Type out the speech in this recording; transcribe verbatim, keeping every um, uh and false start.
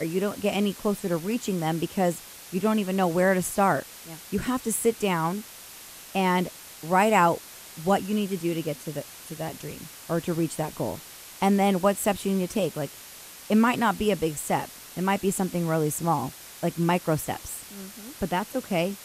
or you don't get any closer to reaching them because you don't even know where to start. Yeah. You have to sit down and write out what you need to do to get to the to that dream or to reach that goal. And then what steps you need to take. Like, it might not be a big step. It might be something really small, like micro steps. Mm-hmm. But that's okay.